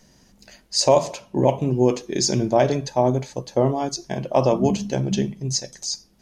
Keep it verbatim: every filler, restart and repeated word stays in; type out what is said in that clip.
Soft, rotten wood is an inviting target for termites and other wood-damaging insects.